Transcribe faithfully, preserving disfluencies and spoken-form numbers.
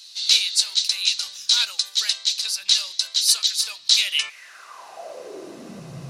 It's okay, you know, I don't fret because I know that the suckers don't get it.